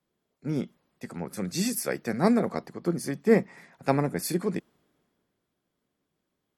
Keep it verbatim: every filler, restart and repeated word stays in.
に、っていうかもうその事実は一体何なのかってことについて頭の中にすり込んで